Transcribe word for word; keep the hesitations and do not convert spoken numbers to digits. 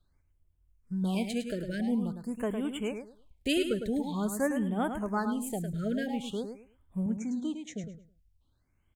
મેં જે કરવાનું નક્કી કર્યું છે તે બધું હાંસલ ન થવાની સંભાવના વિશે હું ચિંતિત છું.